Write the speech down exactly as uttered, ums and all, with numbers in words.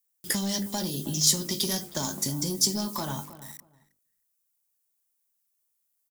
顔やっぱり印象的だった。全然違うから。